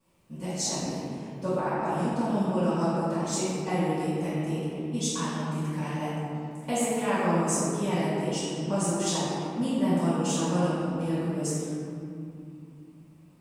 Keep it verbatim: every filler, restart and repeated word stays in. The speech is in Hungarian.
De semmi. Továbbá jutalomból a hallgatásért előléptették, és államtitkár lett. Ez egy rágalmazó kijelentés, hazugság, minden valóság alapú nélkülöz.